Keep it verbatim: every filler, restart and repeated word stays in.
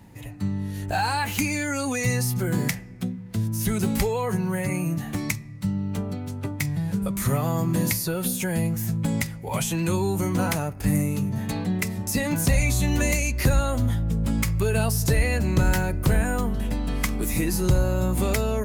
I hear a whisper through the pouring rain, a promise of strength washing over my pain. Temptation may come, but I'll stand my ground with His love around.